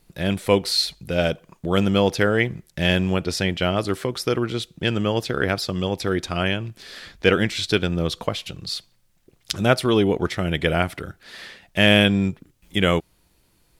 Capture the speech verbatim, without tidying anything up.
and folks that were in the military and went to Saint John's, or folks that were just in the military, have some military tie-in, that are interested in those questions. And that's really what we're trying to get after. And, you know,